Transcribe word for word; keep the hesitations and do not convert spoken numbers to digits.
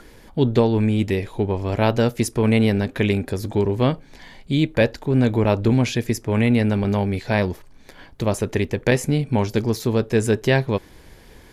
Отдолу ми иде хубава рада в изпълнение на Калинка Сгурова и Петко на гора Думаше в изпълнение на Манол Михайлов. Това са трите песни, може да гласувате за тях в